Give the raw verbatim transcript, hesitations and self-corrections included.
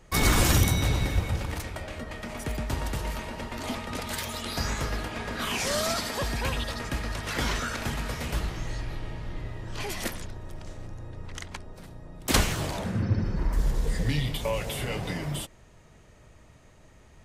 Meet our champions.